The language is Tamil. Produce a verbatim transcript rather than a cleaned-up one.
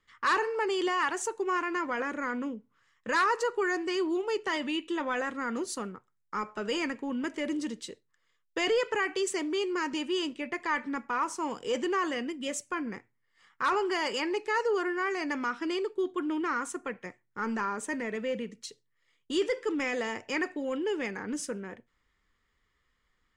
அரண்மனையில அரசகுமாரனா வளர்றானும் ராஜ குழந்தை ஊமை தாய் வீட்டுல வளர்றானும் சொன்னான். அப்பவே எனக்கு உண்மை தெரிஞ்சிருச்சு. பெரிய பிராட்டி செம்பியன் மாதேவி என்கிட்ட காட்டின பாசம் எதுனாலன்னு கெஸ் பண்ணேன். அவங்க என்னைக்காவது ஒரு நாள் என்ன மகனேன்னு கூப்பிடணும்னு ஆசைப்பட்டேன். அந்த ஆசை நிறைவேறிடுச்சு. இதுக்கு மேல எனக்கு ஒண்ணு வேணான்னு சொன்னாரு.